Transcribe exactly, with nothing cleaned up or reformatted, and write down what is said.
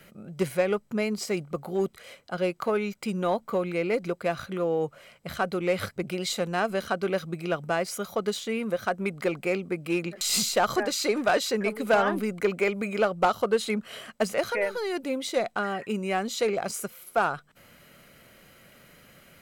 developments, ההתבגרות, הרי כל תינוק, כל ילד, לוקח לו, אחד הולך בגיל שנה, ואחד הולך בגיל ארבע עשרה חודשים, ואחד מתגלגל בגיל שישה חודשים, והשני כבר מתגלגל בגיל ארבעה חודשים. אז איך אנחנו יודעים שהעניין של השפה,